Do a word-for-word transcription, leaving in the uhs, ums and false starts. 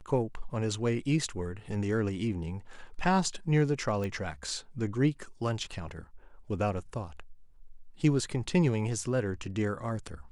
Cope, on his way eastward in the early evening, passed near the trolley tracks, the Greek lunch counter, without a thought. He was continuing his letter to dear Arthur.